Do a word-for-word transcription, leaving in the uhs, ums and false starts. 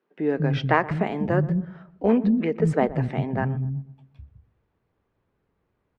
Bürger stark verändert und wird es weiter verändern.